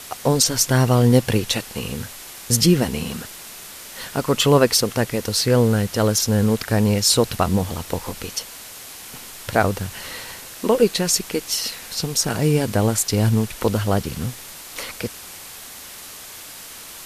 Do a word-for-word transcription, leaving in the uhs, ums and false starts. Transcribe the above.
On sa stával nepríčetným, zdiveným. Ako človek som takéto silné telesné nutkanie sotva mohla pochopiť. Pravda, boli časy, keď som sa aj ja dala stiahnuť pod hladinu. Keď